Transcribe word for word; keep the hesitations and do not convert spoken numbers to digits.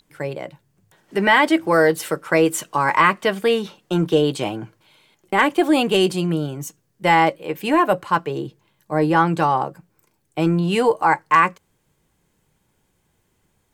created. The magic words for crates are actively engaging. Actively engaging means that if you have a puppy or a young dog and you are actively